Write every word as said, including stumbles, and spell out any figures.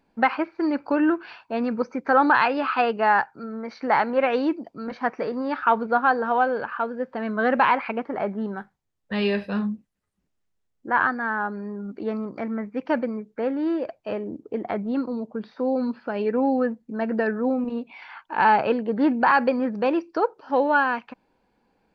باحس إن كُلّه يعني بُصّي، طالما أي حاجة مش لأمير عيد مش هتلاقيني حافظاها اللي هو الحفظ التمام، غير بقى الحاجات القديمة. ايوه فاهم. لأ أنا م يعني المزيكا بالنسبة لي ال القديم أم كلثوم، فيروز، ماجدة الرومي، آآ الجديد بقى بالنسبة لي الtop هو